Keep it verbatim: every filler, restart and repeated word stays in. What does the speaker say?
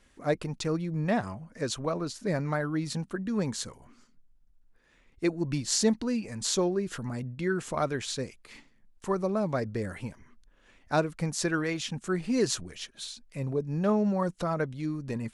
I can tell you now, as well as then, my reason for doing so. It will be simply and solely for my dear father's sake, for the love I bear him, out of consideration for his wishes, and with no more thought of you than if